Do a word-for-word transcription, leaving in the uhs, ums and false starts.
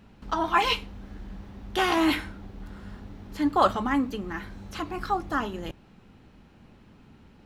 โอ๊ยแกฉันโกรธเขามากจริงๆนะฉันไม่เข้าใจเลย